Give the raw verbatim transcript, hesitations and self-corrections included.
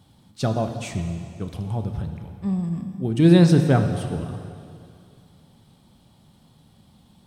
交到一群有同好的朋友。嗯，我觉得这件事非常不错啦。